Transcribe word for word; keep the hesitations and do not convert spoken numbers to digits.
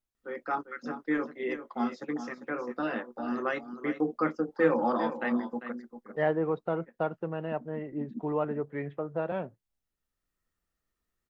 तो एक काम कर सकते हो कि एक काउंसलिंग सेंटर होता है, ऑनलाइन भी बुक कर सकते हो और ऑफलाइन भी बुक कर सकते हो। यार देखो सर सर से मैंने अपने स्कूल वाले जो प्रिंसिपल सर हैं